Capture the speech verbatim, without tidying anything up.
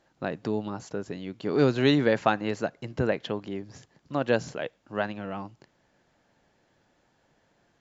like Duel Masters and Yu-Gi-Oh it was really very fun it's like intellectual games not just like running around